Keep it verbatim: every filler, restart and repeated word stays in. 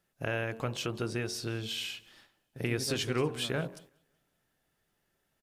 Uh, quando juntas esses, a esses grupos, certo?